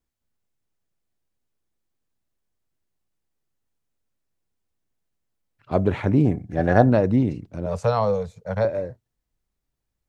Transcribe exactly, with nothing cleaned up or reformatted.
عبد الحليم يعني غنى قديم، انا اصلا أغ-